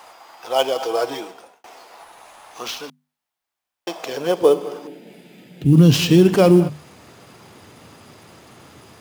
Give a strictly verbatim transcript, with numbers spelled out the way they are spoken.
राजा तो राजा ही होता है। उसने कहने पर तूने शेर का रूप